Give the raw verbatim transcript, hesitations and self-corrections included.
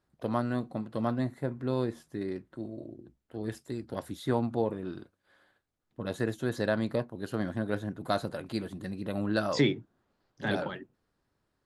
tomando, en- como tomando en ejemplo este, tu, tu, este, tu afición por el, por hacer esto de cerámicas, porque eso me imagino que lo haces en tu casa tranquilo, sin tener que ir a ningún lado. Sí, tal Claro. cual.